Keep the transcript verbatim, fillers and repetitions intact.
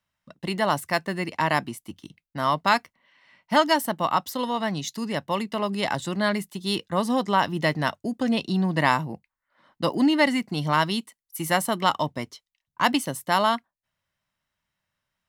pridala z katedry arabistiky. Naopak, Helga sa po absolvovaní štúdia politológie a žurnalistiky rozhodla vydať na úplne inú dráhu. Do univerzitných hlavíc si zasadla opäť, aby sa stala